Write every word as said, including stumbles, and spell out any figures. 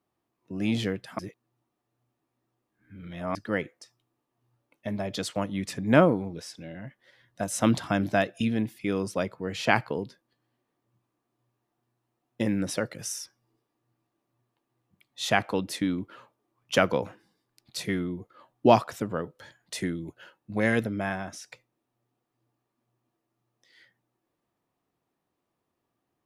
leisure time. Man, it's great. And I just want you to know, listener, that sometimes that even feels like we're shackled in the circus. Shackled to juggle, to walk the rope, to wear the mask.